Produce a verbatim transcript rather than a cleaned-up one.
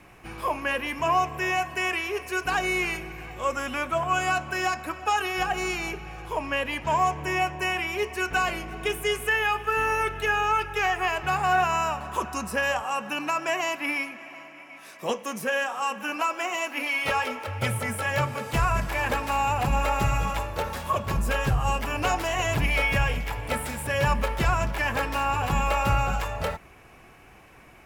मेरी मौत है तेरी जुदाई, ओ दिल रोया ते अख भर आई। हो मेरी मौत है तेरी जुदाई, किसी से अब क्या कहना। हो तुझे याद ना मेरी, हो तुझे याद ना मेरी आई, किसी से अब क्या कहना। हो तुझे याद ना मेरी आई, किसी से अब क्या कहना।